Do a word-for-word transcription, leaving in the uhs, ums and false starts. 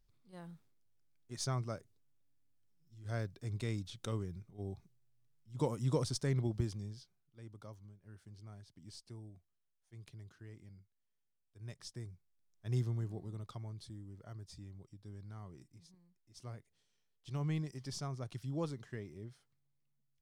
Yeah. It sounds like you had Engage going, or you got you got a sustainable business, Labour government, everything's nice, but you're still thinking and creating the next thing. And even with what we're going to come on to with Amity and what you're doing now, it, it's mm-hmm. it's like, do you know what I mean? It, it just sounds like if you wasn't creative,